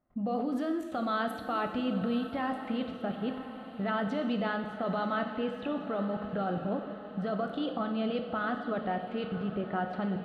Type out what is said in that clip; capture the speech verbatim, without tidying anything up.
Bahujan Samaj party दुईटा seat सहित राज्य विधानसभामा तेस्रो प्रमुख दल हो, जबकि अन्यले पाँचवटा सीट जितेका छन्।